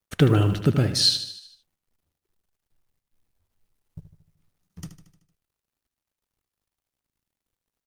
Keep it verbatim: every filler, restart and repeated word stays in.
around the base.